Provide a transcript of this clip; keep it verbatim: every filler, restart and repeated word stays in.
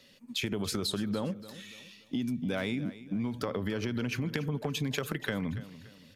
tira você da solidão. E daí, no, eu viajei durante muito tempo no continente africano.